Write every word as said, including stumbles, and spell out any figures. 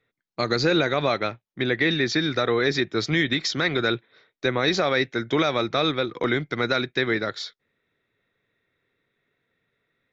Aga selle kavaga, mille Kelly Sildaru esitas nüüd X-mängudel, tema isa väitel tuleval talvel olümpiamedalit ei võidaks.